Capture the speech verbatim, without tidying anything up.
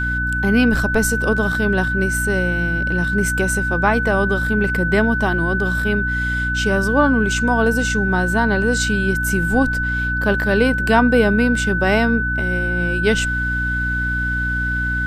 אני מחפשת עוד דרכים להכניס, להכניס כסף הביתה, עוד דרכים לקדם אותנו, עוד דרכים שיעזרו לנו לשמור על איזשהו מאזן, על איזושהי יציבות כלכלית, גם בימים שבהם אה, יש